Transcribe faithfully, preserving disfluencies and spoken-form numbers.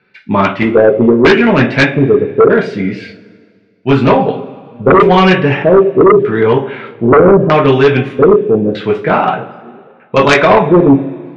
Monty, that the original intentions of the Pharisees was noble. They wanted to help Israel learn how to live in faithfulness with God. But like all good